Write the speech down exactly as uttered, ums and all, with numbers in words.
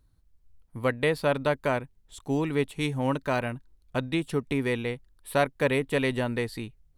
ਵੱਡੇ ਸਰ ਦਾ ਘਰ ਸਕੂਲ ਵਿੱਚ ਹੀ ਹੋਣ ਕਾਰਣ ਅੱਧੀ ਛੁੱਟੀ ਵੇਲੇ ਸਰ ਘਰੇ ਚਲੇ ਜਾਂਦੇ ਸੀ.